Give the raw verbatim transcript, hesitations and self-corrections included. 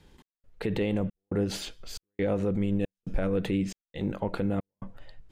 Kadena borders three other municipalities in Okinawa.